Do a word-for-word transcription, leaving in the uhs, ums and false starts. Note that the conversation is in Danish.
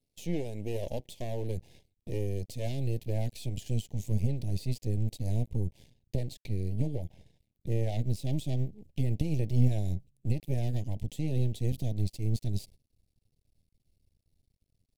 Syrien ved at optravle øh, terrornetværk, som så skulle forhindre i sidste ende terror på dansk øh, jord. Øh, Ahmed Samsam bliver en del af de her netværk og rapporterer hjem til efterretningstjenesterne.